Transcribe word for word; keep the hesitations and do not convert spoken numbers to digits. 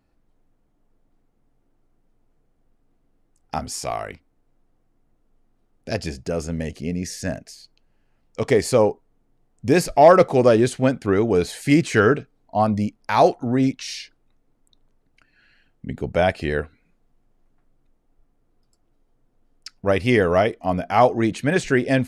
I'm sorry. That just doesn't make any sense. Okay, so this article that I just went through was featured on the Outreach. Let me go back here. Right here, right? On the Outreach Ministry. And